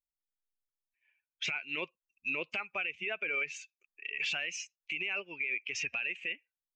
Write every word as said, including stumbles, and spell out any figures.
O sea, no, no tan parecida, pero es. O sea, es, tiene algo que, que se parece,